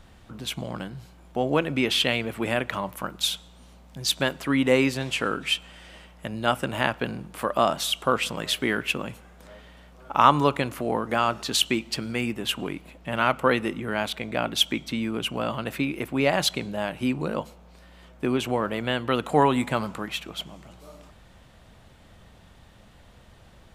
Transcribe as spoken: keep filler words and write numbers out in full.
this morning. Well, wouldn't it be a shame if we had a conference and spent three days in church and nothing happened for us personally, spiritually? I'm looking for God to speak to me this week, and I pray that you're asking God to speak to you as well. And if he, if we ask him that, he will through his word. Amen. Brother Coral, you come and preach to us, my brother.